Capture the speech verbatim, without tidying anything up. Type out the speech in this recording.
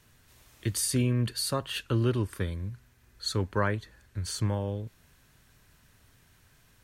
It seemed such a little thing, so bright and small.